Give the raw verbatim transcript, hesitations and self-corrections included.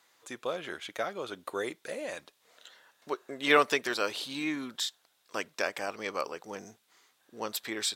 pleasure. Chicago is a great band. What, you don't think there's a huge like dichotomy about like when once Peter